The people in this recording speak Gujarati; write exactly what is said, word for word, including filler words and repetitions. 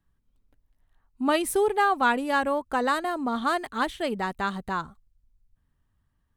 મૈસૂરના વાડિયારો કલાના મહાન આશ્રયદાતા હતા.